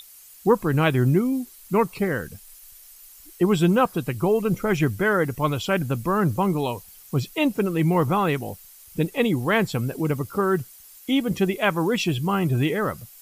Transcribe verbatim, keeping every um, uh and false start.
Werper neither knew nor cared. It was enough that the golden treasure buried upon the site of the burned bungalow was infinitely more valuable than any ransom that would have occurred even to the avaricious mind of the Arab.